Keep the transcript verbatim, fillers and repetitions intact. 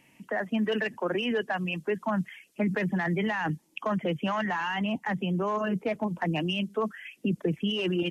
está haciendo el recorrido también pues con el personal de la concesión, la A N E, haciendo este acompañamiento y pues sí, evidentemente